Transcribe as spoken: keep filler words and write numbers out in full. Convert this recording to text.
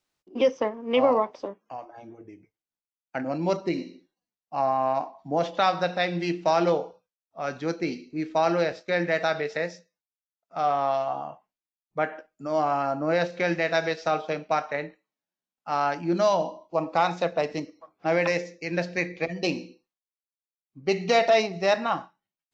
Yes, sir. Never Uh, worked, sir. uh, MongoDB. And one more thing, uh, most of the time we follow, uh, Jyoti, we follow S Q L databases, uh, but no, uh, NoSQL database also important. Uh, you know, one concept, I think nowadays industry trending, big data is there now.